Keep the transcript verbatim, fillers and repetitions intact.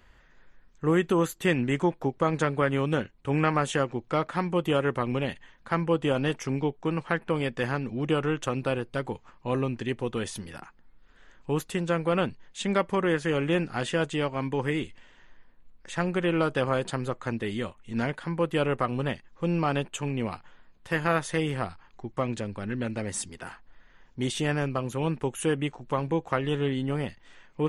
로이드 오스틴 미국 국방장관이 오늘 동남아시아 국가 캄보디아를 방문해 캄보디아 내 중국군 활동에 대한 우려를 전달했다고 언론들이 보도했습니다. 오스틴 장관은 싱가포르에서 열린 아시아 지역 안보 회의 샹그릴라 대화에 참석한 데 이어 이날 캄보디아를 방문해 훈 마넷 총리와 테하 세이하 국방장관을 면담했습니다. 미 씨엔엔 방송은 복수의 미 국방부 관리를 인용해